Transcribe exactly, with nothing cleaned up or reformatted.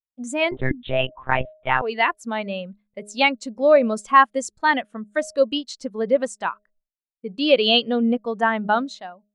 Xander J. Christowie, that's my name, that's yanked to glory most half this planet from Frisco Beach to Vladivostok. The deity ain't no nickel-dime bum show.